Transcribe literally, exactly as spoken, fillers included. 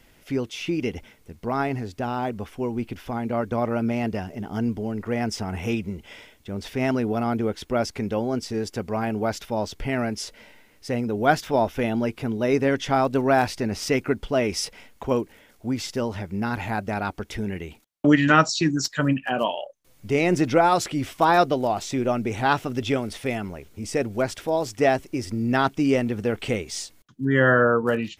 feel cheated that Brian has died before we could find our daughter Amanda and unborn grandson Hayden. Jones' family went on to express condolences to Brian Westfall's parents, saying the Westfall family can lay their child to rest in a sacred place. Quote, "We still have not had that opportunity." We did not see this coming at all. Dan Zadrowski filed the lawsuit on behalf of the Jones family. He said Westfall's death is not the end of their case. We are ready to